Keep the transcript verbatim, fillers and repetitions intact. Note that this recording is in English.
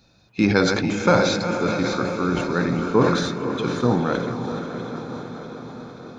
He has confessed that he prefers writing books to film writing.